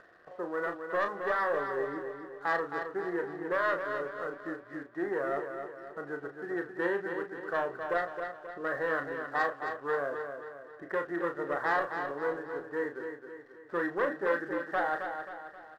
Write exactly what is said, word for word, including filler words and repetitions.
also went up from Galilee, out of the city of Nazareth unto Judea, unto the city of David, which is called Bethlehem, the house of bread, because he was of the house and the lineage of David. So he went there to be taxed